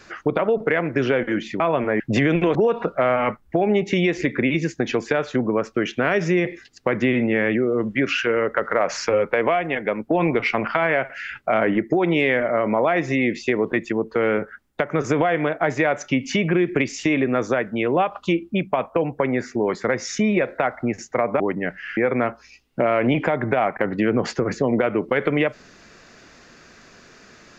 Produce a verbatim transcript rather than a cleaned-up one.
У того прям дежавю сегодня. девяностый год. Помните, если кризис начался с Юго-Восточной Азии, с падения бирж как раз Тайваня, Гонконга, Шанхая, Японии, Малайзии, все вот эти вот так называемые азиатские тигры присели на задние лапки, и потом понеслось. Россия так не страдала сегодня, наверное, никогда, как в девяносто восьмом году. Поэтому я